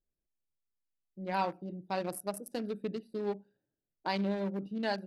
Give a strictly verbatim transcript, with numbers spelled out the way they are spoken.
Ja, auf jeden Fall. Was was ist denn so für dich so eine Routine? Also